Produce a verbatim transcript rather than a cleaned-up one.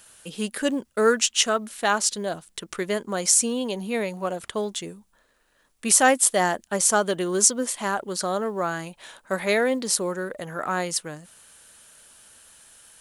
He couldn't urge Chub fast enough to prevent my seeing and hearing what I've told you. Besides that, I saw that Elizabeth's hat was on awry, her hair in disorder, and her eyes red.